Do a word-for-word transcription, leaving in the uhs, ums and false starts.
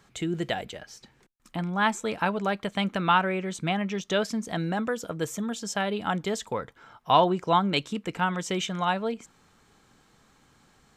to the digest. And lastly, I would like to thank the moderators, managers, docents, and members of the Simmer Society on Discord. All week long, they keep the conversation lively.